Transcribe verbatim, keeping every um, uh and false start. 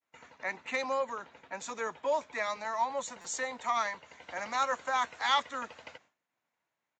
and came over, and so they're both down there almost at the same time. And a matter of fact, after